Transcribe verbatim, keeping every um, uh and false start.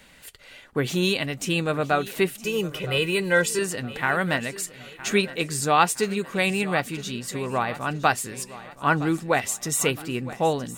where he and a team of about fifteen Canadian nurses and paramedics treat exhausted Ukrainian refugees who arrive on buses en route west to safety in Poland.